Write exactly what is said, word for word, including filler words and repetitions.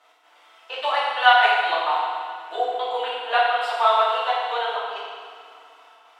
Ito ay mula kay Bulacan upang kumitlap sa pamagitan ito ng maliit